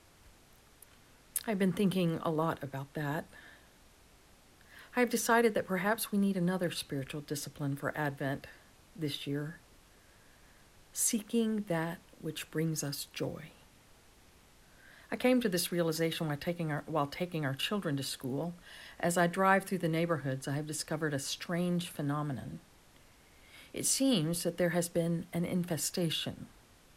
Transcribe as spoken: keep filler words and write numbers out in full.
I've been thinking a lot about that. I've decided that perhaps we need another spiritual discipline for Advent this year, seeking that which brings us joy. I came to this realization while taking our, while taking our children to school. As I drive through the neighborhoods, I have discovered a strange phenomenon. It seems that there has been an infestation